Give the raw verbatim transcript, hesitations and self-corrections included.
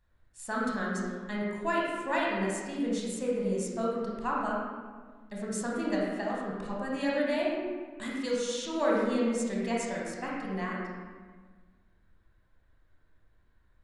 Sometimes I'm quite frightened that Stephen should say that he has spoken to Papa. And from something that fell from Papa the other day, I feel sure he and Mister Guest are expecting that.